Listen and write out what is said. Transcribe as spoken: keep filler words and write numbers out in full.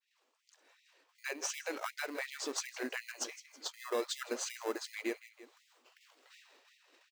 And certain other measures of signal tendency. So you would also understand what is median.